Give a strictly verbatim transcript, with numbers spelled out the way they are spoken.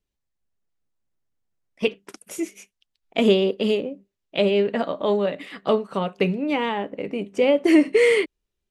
Thế ê, ê, ê, ông ơi, ông khó tính nha, thế thì chết.